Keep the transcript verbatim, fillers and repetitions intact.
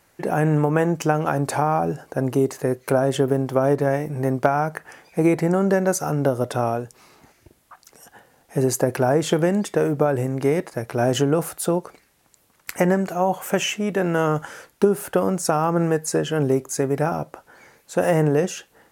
Einen Moment lang ein Tal, dann geht der gleiche Wind weiter in den Berg, er geht hinunter in das andere Tal. Es ist der gleiche Wind, der überall hingeht, der gleiche Luftzug. Er nimmt auch verschiedene Düfte und Samen mit sich und legt sie wieder ab. So ähnlich